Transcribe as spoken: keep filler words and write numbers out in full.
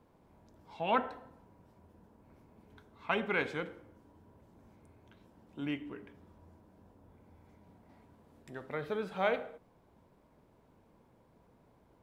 hot, high pressure, liquid. Your pressure is high,